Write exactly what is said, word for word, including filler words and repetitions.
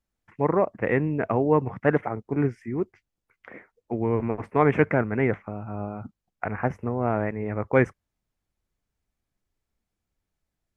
مرة لأن هو مختلف عن كل الزيوت، ومصنوع من شركة ألمانية، فأنا حاسس إن هو يعني هيبقى كويس.